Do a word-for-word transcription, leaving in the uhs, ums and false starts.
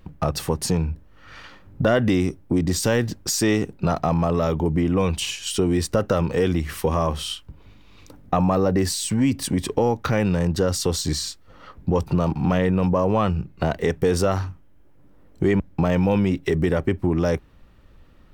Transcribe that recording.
at fourteen. That day, we decide say na amala go be lunch, so we start am early for house. Amala dey sweet with all kind Naija sauces, but na my number one na epeza, wey my mommy Ebira people like.